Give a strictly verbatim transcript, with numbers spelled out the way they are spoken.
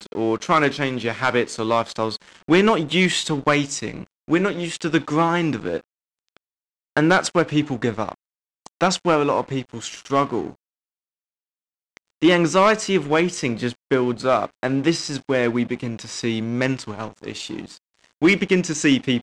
or trying to change your habits or lifestyles, we're not used to waiting. We're not used to the grind of it. And that's where people give up. That's where a lot of people struggle. The anxiety of waiting just builds up, and this is where we begin to see mental health issues. We begin to see people